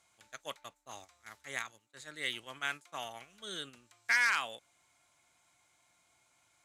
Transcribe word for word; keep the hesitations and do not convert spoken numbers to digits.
ผมจะกดตอบสองครับขยะผมจะเฉลี่ยอยู่ประมาณ สองหมื่นเก้าพัน